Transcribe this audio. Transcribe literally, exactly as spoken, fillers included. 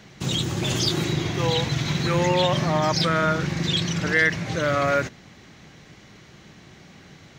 तो जो आप रेट